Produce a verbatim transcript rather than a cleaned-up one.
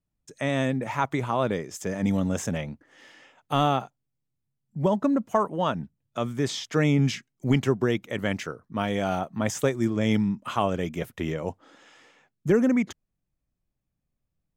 and happy holidays to anyone listening. Uh, welcome to part one of this strange winter break adventure, my uh, my slightly lame holiday gift to you. There are going to be